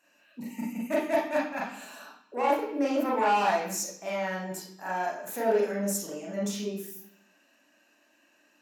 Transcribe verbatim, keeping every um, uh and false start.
Well, I think Maeve arrives and uh, fairly earnestly, and then she